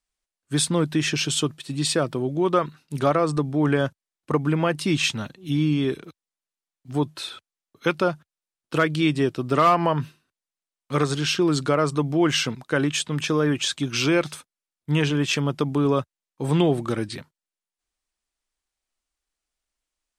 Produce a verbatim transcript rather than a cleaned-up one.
весной тысяча шестьсот пятидесятого года гораздо более проблематична. И вот эта трагедия, эта драма разрешилась гораздо большим количеством человеческих жертв, нежели чем это было в Новгороде.